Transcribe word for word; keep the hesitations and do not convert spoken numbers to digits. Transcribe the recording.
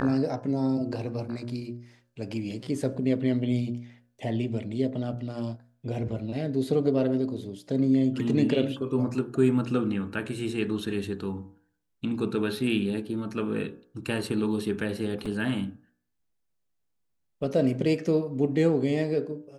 अपना अपना घर भरने की लगी हुई है कि सबने अपनी अपनी थैली भरनी है, अपना अपना घर भरना है, दूसरों के बारे में तो कुछ सोचता नहीं है। नहीं कितनी नहीं, इनको तो करप्शन। मतलब कोई मतलब नहीं होता किसी से दूसरे से तो। इनको तो बस यही है कि मतलब अ, कैसे लोगों से पैसे हटे जाएं। पता नहीं, पर एक तो बूढ़े हो गए हैं,